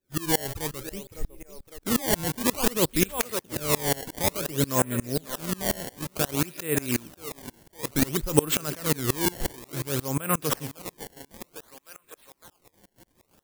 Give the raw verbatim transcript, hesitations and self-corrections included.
Κύριο Πρόεδρε, κατά τη γνώμη μου, είναι η καλύτερη επιλογή που θα μπορούσα να κάνω δεδομένων των